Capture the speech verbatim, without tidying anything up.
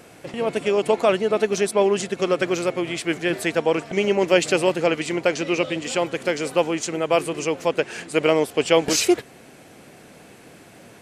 Nie ma takiego tłoku, ale nie dlatego, że jest mało ludzi, tylko dlatego, że zapełniliśmy więcej taboru. Minimum dwadzieścia złotych, ale widzimy także dużo pięćdziesiątek, także znowu liczymy na bardzo dużą kwotę zebraną z pociągu. Świetnie.